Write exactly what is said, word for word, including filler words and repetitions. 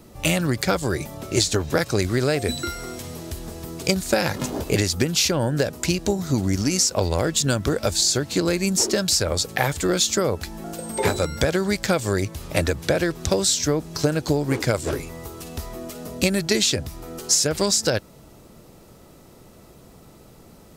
and recovery is directly related. In fact, it has been shown that people who release a large number of circulating stem cells after a stroke have a better recovery and a better post-stroke clinical recovery. In addition, several studies